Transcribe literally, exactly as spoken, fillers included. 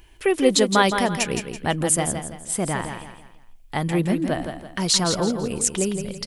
Privilege of my country, mademoiselle, said I. And remember, I shall always claim it.